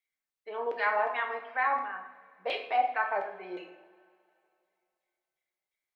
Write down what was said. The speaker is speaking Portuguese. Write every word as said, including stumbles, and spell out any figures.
Tem um lugar lá, minha mãe que vai amar. Bem perto da casa dele.